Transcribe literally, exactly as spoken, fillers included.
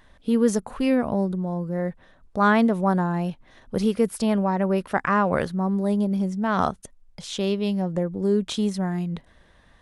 He was a queer old Mulgar, blind of one eye, but he could stand wide awake for hours, mumbling in his mouth, a shaving of their blue cheese rind.